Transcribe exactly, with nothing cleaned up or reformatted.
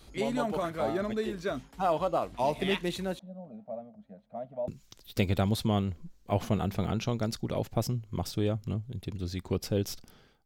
Eğiliyorum kanka, yanımda eğileceksin. Ha, o kadar. Ultimate Machine açınca ne oluyor? Param yokmuş gerçi. Kanki vallahi. Ich denke, da muss man auch von Anfang an schon ganz gut aufpassen. Machst du ja, ne? Indem du sie kurz hältst.